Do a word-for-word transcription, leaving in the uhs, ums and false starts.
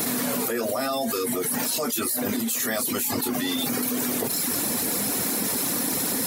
they allow the, the clutches in each transmission to be